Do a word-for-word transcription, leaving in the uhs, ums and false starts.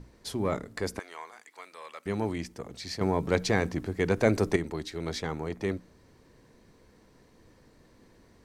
Su a Castagnola e quando l'abbiamo visto ci siamo abbracciati perché da tanto tempo che ci conosciamo, ai tempi